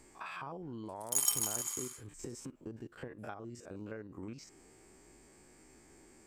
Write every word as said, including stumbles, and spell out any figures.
How long can I stay consistent with the current values and learn Greece?